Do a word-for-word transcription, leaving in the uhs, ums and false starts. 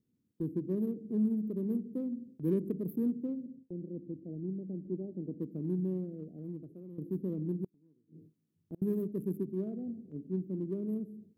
se supone un incremento del ocho por ciento con respecto a la misma cantidad, con respecto al mismo al año pasado, el ejercicio de dos mil diecinueve. Año en el que se situaba en quince millones